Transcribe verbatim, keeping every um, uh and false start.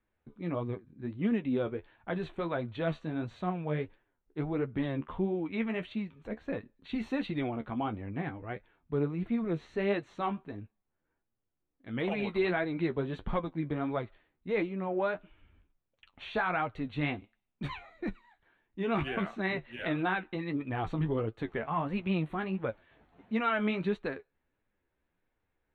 you know, the, the unity of it. I just feel like Justin, in some way, it would have been cool, even if she, like I said, she said she didn't want to come on there now, right? But if he would have said something, and maybe oh, he did, I didn't get it, but just publicly been, I'm like, yeah, you know what? Shout out to Janet. You know what yeah, I'm saying? Yeah. And not, and now some people would have took that, oh, is he being funny? But, you know what I mean? Just that,